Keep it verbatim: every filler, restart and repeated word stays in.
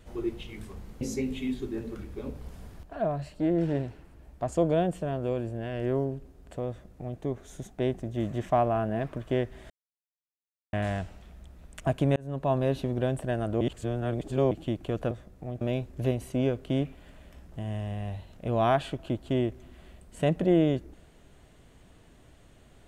coletiva. E sente isso dentro de campo? É, eu acho que passou grandes treinadores, né? Eu sou muito suspeito de, de falar, né? Porque é, aqui mesmo no Palmeiras tive grandes treinadores, que, que eu também venci aqui. É, eu acho que, que sempre